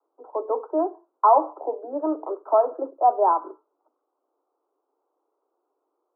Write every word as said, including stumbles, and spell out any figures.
Produkte ausprobieren und käuflich erwerben.